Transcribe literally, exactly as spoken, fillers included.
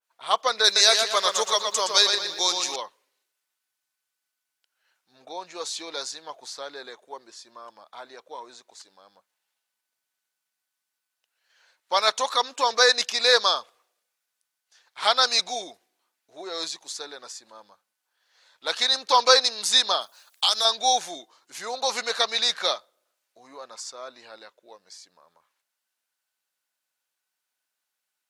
hapa ndani yake panatoka mtu ambaye ni mgonjwa. Mgonjwa sio lazima kusali aliyekuwa amesimama, aliyekuwa hawezi kusimama. Panatoka mtu ambaye ni kilema, hana miguu, huyo hawezi kusali anasimama. Lakini mtu ambaye ni mzima, ana nguvu, viungo vimekamilika, huyo anasali hali ya kuwa amesimama.